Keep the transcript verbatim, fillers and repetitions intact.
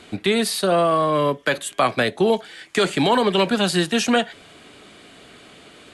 της, παίκτης του Παναθηναϊκού και όχι μόνο, με τον οποίο θα συζητήσουμε